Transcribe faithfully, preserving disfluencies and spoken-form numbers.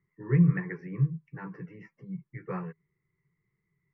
Ring Magazine nannte dies die über